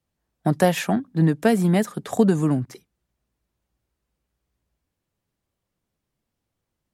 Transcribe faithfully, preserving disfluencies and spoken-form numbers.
en tâchant de ne pas y mettre trop de volonté.